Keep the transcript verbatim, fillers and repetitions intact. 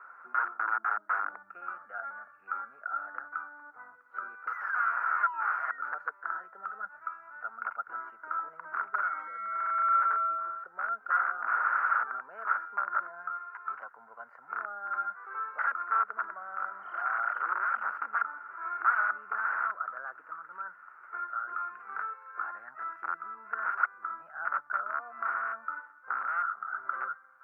Oke, dan yang ini ada siput besar sekali teman-teman. Kita mendapatkan siput kuning juga, dan yang ini ada siput semangka warna merah semangkanya. Kita kumpulkan semua. Oke teman-teman, baru siput. Wadidaw, ada lagi teman-teman. Kali ini ada yang kecil juga. Ini ada kelomang. Wah, mantul.